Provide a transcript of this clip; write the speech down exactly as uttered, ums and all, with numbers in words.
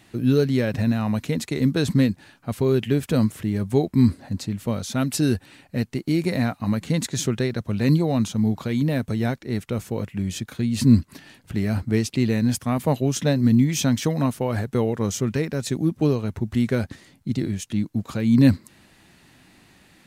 Yderligere, at han af amerikanske embedsmænd har fået et løfte om flere våben. Han tilføjer samtidig, at det ikke er amerikanske soldater på landjorden, som Ukraine er på jagt efter for at løse krisen. Flere vestlige lande straffer Rusland med nye sanktioner for at have beordret soldater til udbryderrepublikker i det østlige Ukraine.